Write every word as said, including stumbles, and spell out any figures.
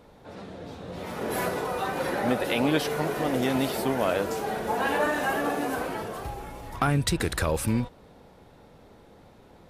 Mit Englisch kommt man hier nicht so weit. Ein Ticket kaufen